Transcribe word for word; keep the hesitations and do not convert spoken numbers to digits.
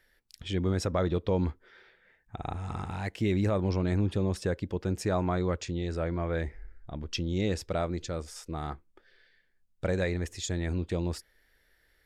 Čiže budeme sa baviť o tom, a aký je výhľad možno nehnuteľnosti, aký potenciál majú a či nie je zaujímavé, alebo či nie je správny čas na predaj investičnej nehnuteľnosti.